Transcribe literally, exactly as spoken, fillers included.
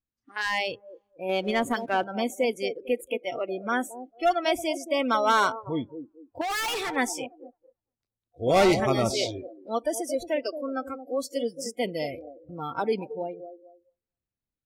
はい。えー、皆さんからのメッセージ受け付けております。今日のメッセージテーマは、怖い話。怖い話。私たち二人がこんな格好をしてる時点で、まあ、ある意味怖い。